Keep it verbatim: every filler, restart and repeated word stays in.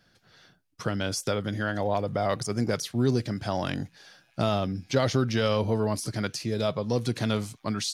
premise that I've been hearing a lot about, because I think that's really compelling. Um, Josh or Joe, whoever wants to kind of tee it up, I'd love to kind of under,